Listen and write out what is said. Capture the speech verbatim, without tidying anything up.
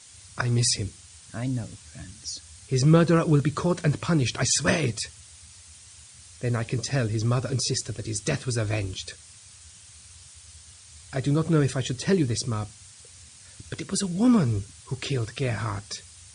I miss him. I know, Franz. His murderer will be caught and punished, I swear it. Then I can tell his mother and sister that his death was avenged. I do not know if I should tell you this, Ma, but it was a woman who killed Gerhard.